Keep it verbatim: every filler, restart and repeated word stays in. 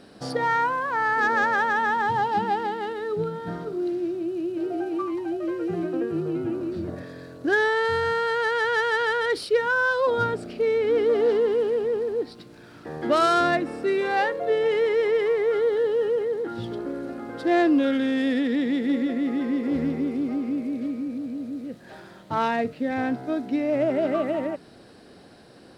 Shall worry the show was kissed by sea and mist tenderly. I can't forget